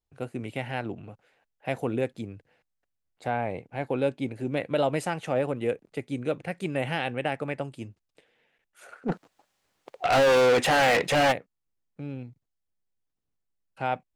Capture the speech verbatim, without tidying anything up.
ก็คือมีแค่ห้าหลุมให้คนเลือกกินใช่ให้คนเลือกกินคือไม่ไม่เราไม่สร้างช้อยให้คนเยอะจะกินก็ถ้ากินในห้าอันไม่ได้ก็ไม่ต้องกินเออใช่ใช่อืมครับ